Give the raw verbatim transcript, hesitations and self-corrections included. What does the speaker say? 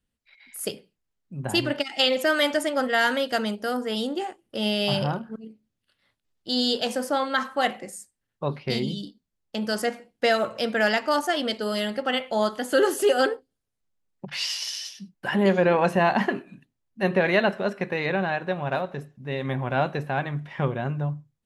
Sí. Sí, Dale. porque en ese momento se encontraban medicamentos de India eh, Ajá. y esos son más fuertes. Ok. Y entonces peor, empeoró la cosa y me tuvieron que poner otra solución. Ush, dale, pero, o sea, en teoría las cosas que te dieron haber demorado, te- de mejorado, te estaban empeorando.